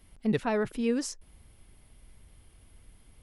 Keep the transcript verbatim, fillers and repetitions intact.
And if I refuse?